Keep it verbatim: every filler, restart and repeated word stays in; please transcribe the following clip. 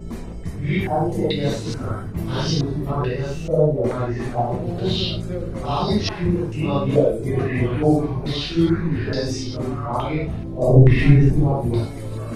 Warum